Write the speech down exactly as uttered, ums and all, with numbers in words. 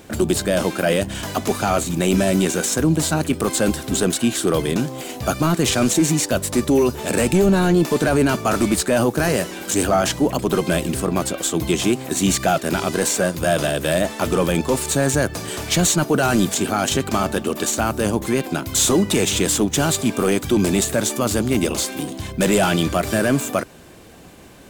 Pardubického kraje a pochází nejméně ze sedmdesát procent tuzemských surovin, pak máte šanci získat titul Regionální potravina Pardubického kraje. Přihlášku a podrobné informace o soutěži získáte na adrese w w w tečka agrovenkov tečka c z. Čas na podání přihlášek máte do desátého května. Soutěž je součástí projektu Ministerstva zemědělství. Mediálním partnerem v Pardubickém